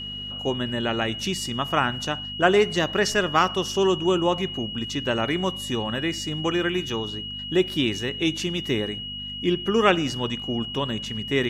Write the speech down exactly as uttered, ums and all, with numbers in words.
Come nella laicissima Francia, la legge ha preservato solo due luoghi pubblici dalla rimozione dei simboli religiosi: le chiese e i cimiteri. Il pluralismo di culto nei cimiteri